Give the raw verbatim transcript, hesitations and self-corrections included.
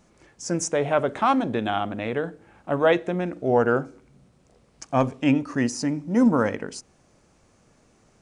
Since they have a common denominator, I write them in order of increasing numerators.